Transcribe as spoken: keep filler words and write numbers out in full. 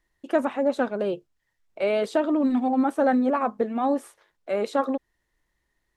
في كذا حاجة شغلاه. آه، شغله ان هو مثلا يلعب بالماوس، آه، شغله